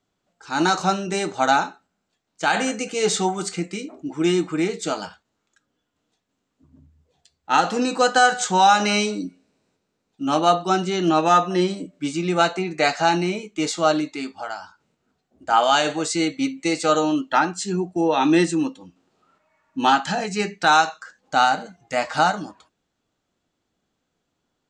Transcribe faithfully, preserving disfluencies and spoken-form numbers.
খানাখন্দে ভরা, চারিদিকে সবুজ খেতি, ঘুরে ঘুরে চলা। আধুনিকতার ছোঁয়া নেই, নবাবগঞ্জে নবাব নেই, বিজলি বাতির দেখা নেই, তেসোয়ালিতে ভরা। দাওয়ায় বসে বিদ্যে চরণ, টানছে হুকো আমেজ মতন, মাথায় যে টাক তার দেখার মতো।